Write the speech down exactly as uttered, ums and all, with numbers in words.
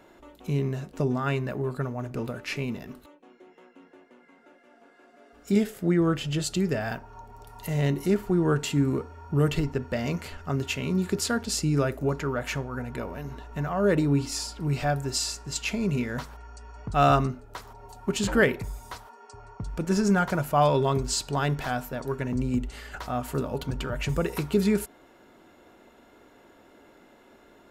in the line that we're going to want to build our chain in. If we were to just do that, and if we were to rotate the bank on the chain, you could start to see like what direction we're going to go in. And already we we have this this chain here, um, which is great. But this is not going to follow along the spline path that we're going to need uh, for the ultimate direction. But it, it gives you